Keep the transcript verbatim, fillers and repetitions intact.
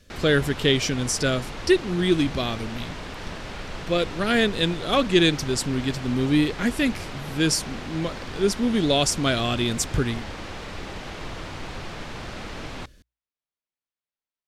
clarification and stuff didn't really bother me. But Ryan, and I'll get into this when we get to the movie, I think this this movie lost my audience pretty